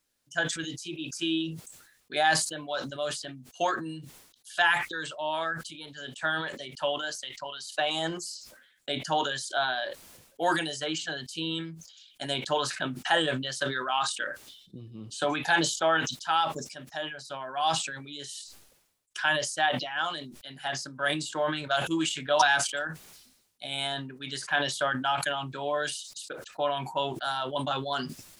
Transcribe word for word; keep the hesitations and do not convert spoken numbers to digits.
in touch with the T V T. We asked them what the most important factors are to get into the tournament. They told us. They told us fans. They told us uh, organization of the team, and they told us competitiveness of your roster. Mm-hmm. So we kind of started at the top with competitiveness of our roster, and we just kind of sat down and, and had some brainstorming about who we should go after. And we just kind of started knocking on doors, quote unquote, uh, one by one.